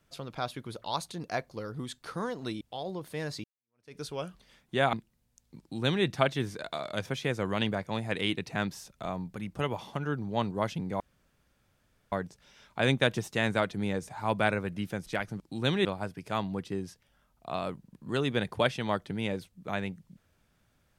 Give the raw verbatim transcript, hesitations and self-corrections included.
from the past week was Austin Eckler, who's currently all of fantasy. You want to take this away? Yeah. Limited touches, uh, especially as a running back, only had eight attempts, um, but he put up one hundred one rushing yards. I think that just stands out to me as how bad of a defense Jacksonville limited has become, which has uh, really been a question mark to me, as I think